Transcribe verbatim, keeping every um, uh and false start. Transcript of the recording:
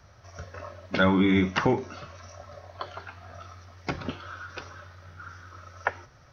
Then we put